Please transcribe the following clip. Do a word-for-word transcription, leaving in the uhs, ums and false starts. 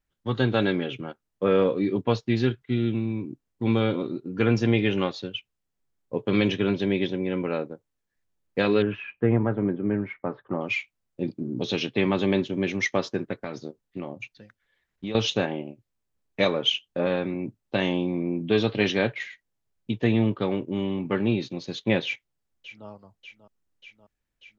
Vou tentar na mesma. Uh, eu posso dizer que hum, uma, grandes amigas nossas, ou pelo menos grandes amigas da minha namorada, elas têm mais ou menos o mesmo espaço que nós, em- ou seja, têm mais ou menos o mesmo espaço dentro da casa que nós. Sim. E eles têm, elas, hum, têm dois ou três gatos e têm um cão, um Bernese, não sei se conheces. Não, não.